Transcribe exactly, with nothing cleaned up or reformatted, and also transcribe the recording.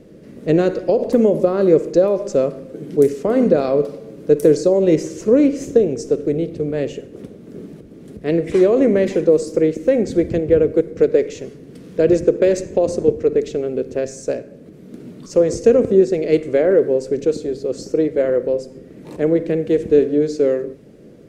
And at optimal value of delta, we find out that there's only three things that we need to measure. And if we only measure those three things, we can get a good prediction. That is the best possible prediction in the test set. So instead of using eight variables, we just use those three variables, and we can give the user